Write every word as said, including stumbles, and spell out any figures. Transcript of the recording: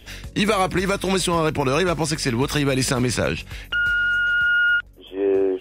Il va rappeler, il va tomber sur un répondeur, il va penser que c'est le vôtre et il va laisser un message.